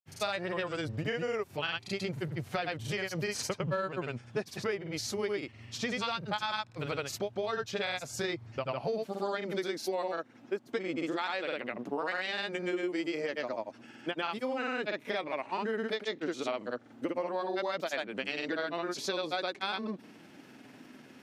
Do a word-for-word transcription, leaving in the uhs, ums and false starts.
Excited here for this beautiful nineteen fifty-five G M C Suburban. This baby sweet. She's on top of a sport chassis, the, the whole frame is Explorer. This baby drives like a brand new vehicle. Now, now if you want to check out about one hundred pictures of her, go to our website at Vanguard Motor Sales dot com.